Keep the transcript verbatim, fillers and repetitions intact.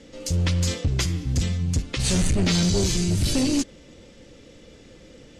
Just remember these things.